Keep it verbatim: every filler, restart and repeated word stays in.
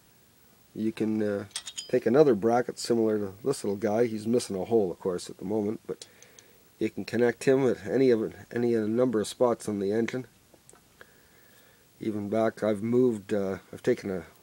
you can uh, take another bracket similar to this little guy. He's missing a hole, of course, at the moment, but you can connect him at any of any of a number of spots on the engine. Even back, I've moved. Uh, I've taken a